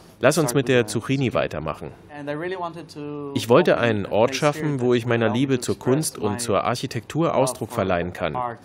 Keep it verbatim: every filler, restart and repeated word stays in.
Lass uns mit der Zucchini weitermachen. Ich wollte einen Ort schaffen, wo ich meiner Liebe zur Kunst und zur Architektur Ausdruck verleihen kann.